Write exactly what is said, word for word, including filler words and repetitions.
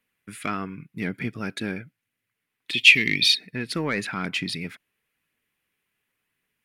If, um, you know, people had to to choose, and it's always hard choosing a